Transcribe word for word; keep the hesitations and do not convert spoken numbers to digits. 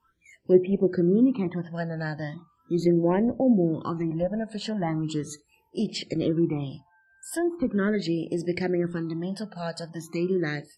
where people communicate with one another using one or more of the eleven official languages each and every day. Since technology is becoming a fundamental part of this daily life,